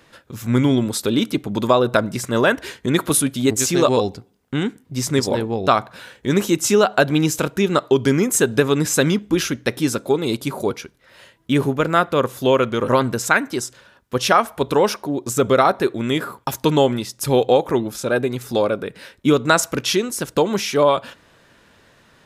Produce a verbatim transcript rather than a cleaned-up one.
в минулому столітті, побудували там Діснейленд, і у них, по суті, є Disney ціла... World. Disney World. World. Так. І у них є ціла адміністративна одиниця, де вони самі пишуть такі закони, які хочуть. І губернатор Флориди Рон Десантіс почав потрошку забирати у них автономність цього округу всередині Флориди. І одна з причин – це в тому, що